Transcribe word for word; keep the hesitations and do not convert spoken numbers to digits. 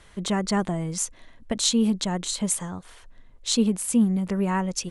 to judge others, but she had judged herself. She had seen the reality.